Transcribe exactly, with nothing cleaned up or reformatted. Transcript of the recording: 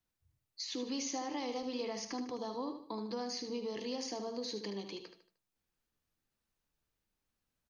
Zubi zaharra erabileraz kanpo dago ondoan zubi berria zabaldu zutenetik.